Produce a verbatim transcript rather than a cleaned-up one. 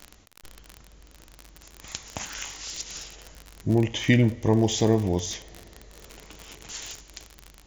мультфильм про мусоровоз